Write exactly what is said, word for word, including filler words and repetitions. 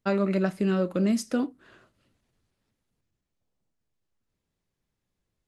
algo relacionado con esto.